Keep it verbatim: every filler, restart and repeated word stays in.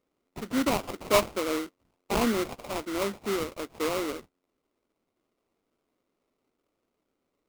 To do that successfully, all must have no fear of failure.